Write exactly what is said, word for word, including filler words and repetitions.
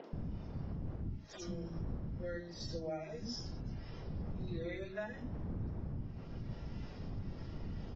Some words to the wise. You agree with that?